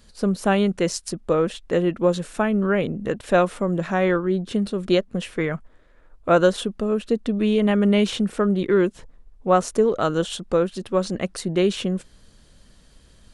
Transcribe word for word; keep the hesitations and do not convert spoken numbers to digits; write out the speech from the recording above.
Some scientists supposed that it was a fine rain that fell from the higher regions of the atmosphere. Others supposed it to be an emanation from the earth, while still others supposed it was an exudation